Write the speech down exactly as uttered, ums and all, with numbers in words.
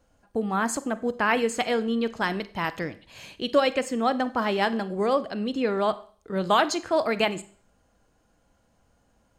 Pumasok na po tayo sa El Niño climate pattern. Ito ay kasunod ng pahayag ng World Meteorological Organization.